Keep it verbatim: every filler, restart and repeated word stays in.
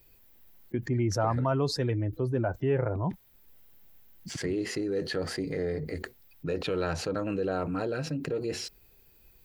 que utilizaban claro. más los elementos de la tierra, ¿no? Sí, sí, de hecho, sí. Eh, eh, de hecho, la zona donde la más la hacen creo que es